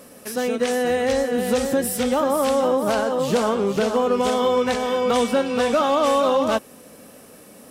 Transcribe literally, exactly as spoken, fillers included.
سید زلف سیاهت جان به قربان ناز نگاهت